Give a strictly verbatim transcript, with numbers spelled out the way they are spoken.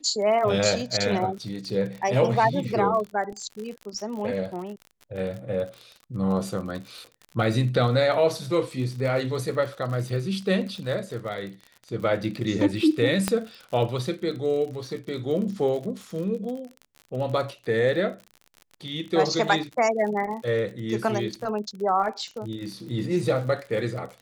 é, otite, É, é, né? otite, é, Aí é tem vários horrível. graus, vários tipos, é muito É, ruim. é, é. Nossa, mãe. Mas então, né, ossos do ofício, daí você vai ficar mais resistente, né? Você vai, você vai adquirir resistência. Ó, você pegou, você pegou um fogo, um fungo ou uma bactéria que teu Eu acho que é organismo. bactéria, né? É, Que isso, quando a gente isso. toma antibiótico. Isso, isso, exato, bactéria, exato.